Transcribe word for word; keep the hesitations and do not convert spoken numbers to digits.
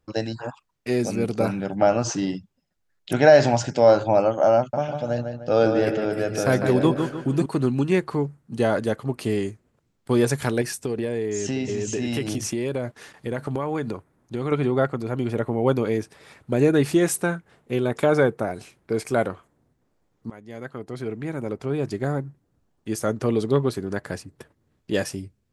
de niño Es con, con verdad. mi hermano, sí. Yo que era eso más que todo, jugar a la, a la raja con él todo el día, todo el día, todo el Exacto, día. uno, uno con un muñeco ya, ya como que podía sacar la historia de, Sí, sí, de- de- que sí. quisiera. Era como, ah, bueno, yo creo que yo jugaba con dos amigos, era como, bueno, es mañana hay fiesta en la casa de tal. Entonces, claro, mañana cuando todos se durmieran, al otro día llegaban y estaban todos los gogos en una casita. Y así.